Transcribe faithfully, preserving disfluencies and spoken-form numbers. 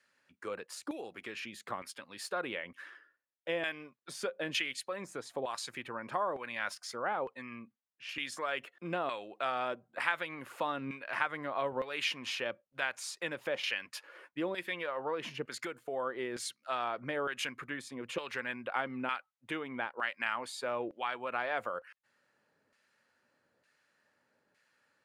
good at school because she's constantly studying. And so, and she explains this philosophy to Rentaro when he asks her out, and she's like, no, uh, having fun, having a relationship, that's inefficient. The only thing a relationship is good for is uh, marriage and producing of children, and I'm not doing that right now, so why would I ever?